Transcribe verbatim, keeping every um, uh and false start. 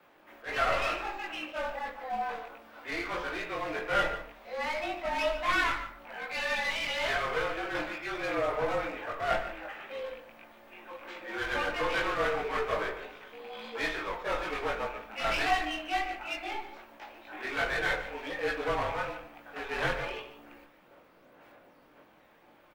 Venga, ¿y Joselito dónde está? Joselito, ahí está. No quiere venir, ¿eh? Ya lo veo yo en el sitio de la boda de mi papá. Y desde entonces no lo hemos vuelto a ver. Díselo, ¿qué hace vergüenza? ¿Qué diga niña que tienes? Sí, la nena, es tu mamá, ese año.